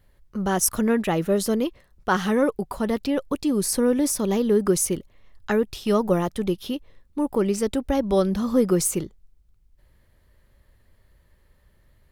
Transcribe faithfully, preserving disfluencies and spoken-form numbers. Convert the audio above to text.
বাছখনৰ ড্ৰাইভাৰজনে পাহাৰৰ ওখ দাঁতিৰ অতি ওচৰলৈ চলাই লৈ গৈছিল আৰু থিয় গৰাটো দেখি মোৰ কলিজাটো প্ৰায় বন্ধ হৈ গৈছিল